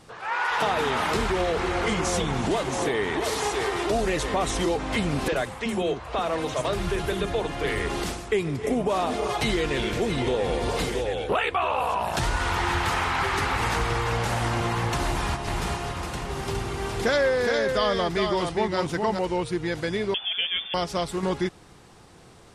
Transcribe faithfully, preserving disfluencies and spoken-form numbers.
Al Puro y Sin Guantes, un espacio interactivo para los amantes del deporte en Cuba y en el mundo. ¡Play ball! ¿Qué tal, amigos? Pónganse cómodos y bienvenidos a su noticia.